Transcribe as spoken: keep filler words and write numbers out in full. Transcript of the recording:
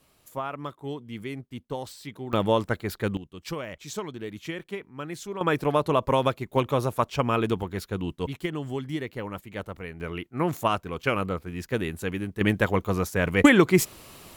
farmaco diventi tossico una volta che è scaduto. Cioè, ci sono delle ricerche, ma nessuno ha mai trovato la prova che qualcosa faccia male dopo che è scaduto. Il che non vuol dire che è una figata prenderli. Non fatelo, c'è una data di scadenza, evidentemente a qualcosa serve. Quello che